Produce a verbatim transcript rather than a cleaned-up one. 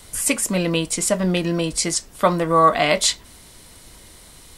six millimeters, seven millimeters from the raw edge.